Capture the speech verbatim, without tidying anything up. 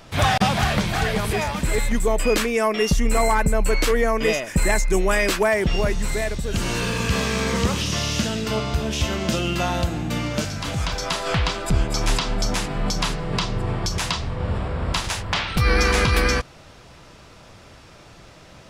If you gon' put me on this, you know I number three on this. Yeah. That's Dwayne Wade, boy. You better put. Russian, pushing the line.